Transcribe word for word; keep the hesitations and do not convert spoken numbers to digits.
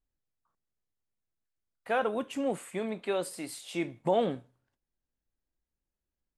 Cara, o último filme que eu assisti bom,